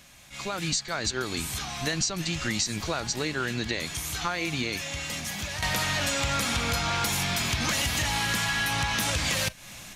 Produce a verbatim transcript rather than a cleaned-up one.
Cloudy skies early, then some decrease in clouds later in the day, high eighty-eight.